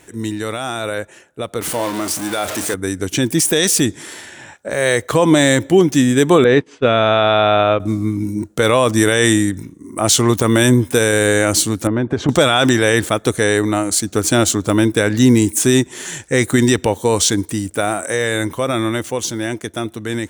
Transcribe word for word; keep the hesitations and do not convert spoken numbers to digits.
migliorare la performance didattica dei docenti stessi. Eh, come punti di debolezza, mh, però direi assolutamente, assolutamente superabile, è il fatto che è una situazione assolutamente agli inizi e quindi è poco sentita e ancora non è forse neanche tanto bene